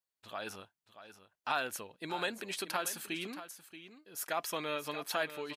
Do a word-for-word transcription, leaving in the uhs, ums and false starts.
Reise, Reise. Also, im Moment also, bin ich total, zufrieden. Ich total zufrieden. Es gab so eine, so eine Zeit, wo ich